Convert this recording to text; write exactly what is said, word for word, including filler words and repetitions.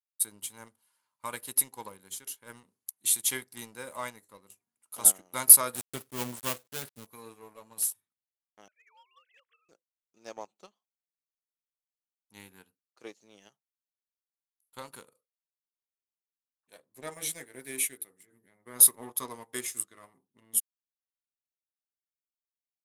senin için. Hem hareketin kolaylaşır hem işte çevikliğinde aynı kalır. Kas Ha. kütlen sadece sırt ve omuz arttıracaksın, o kadar zorlanmaz. Ne banttı? Neyleri? Kreatinin ya. Kanka ya gramajına göre değişiyor tabii canım. Yani ben sana ortalama beş yüz gram